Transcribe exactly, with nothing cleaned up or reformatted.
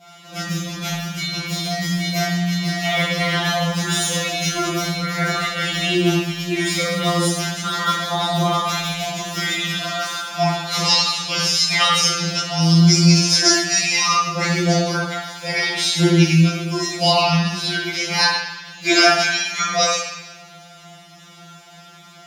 Good afternoon, everybody.